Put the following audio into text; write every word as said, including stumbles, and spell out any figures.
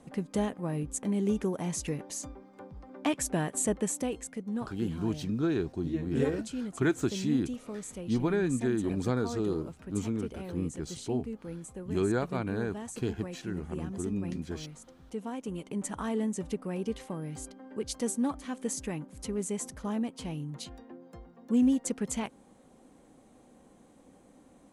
of dirt roads and illegal airstrips. Experts said the states could not. 그게 이루어진 거예요, 그 이후에. 그랬듯이 이번에 이제 용산에서 윤석열 대통령께서도 여야 간에 국회 해치를 하는 그런 이제 dividing it into islands of degraded forest, which does not have the strength to resist climate change. We need to protect